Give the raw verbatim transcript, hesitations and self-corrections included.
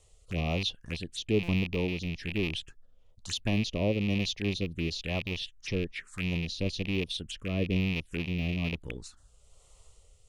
clause, as it stood when the bill was introduced, dispensed all the ministers of the established church from the necessity of subscribing the thirty-nine articles.